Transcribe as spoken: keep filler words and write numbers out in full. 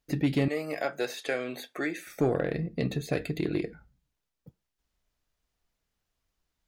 the beginning of the Stones' brief foray into psychedelia.